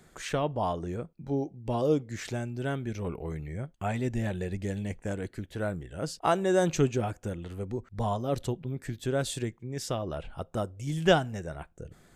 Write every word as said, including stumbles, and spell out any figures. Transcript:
kuşağı bağlıyor. Bu bağı güçlendiren bir rol oynuyor. Aile değerleri, gelenekler ve kültürel miras anneden çocuğa aktarılır ve bu bağlar toplumun kültürel sürekliliğini sağlar. Hatta dil de anneden aktarılır.